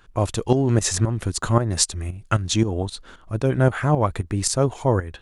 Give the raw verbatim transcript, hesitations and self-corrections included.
After all Missus Mumford's kindness to me, and yours, I don't know how I could be so horrid.